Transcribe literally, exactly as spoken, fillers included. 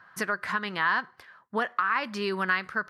that are coming up, what I do when I prepare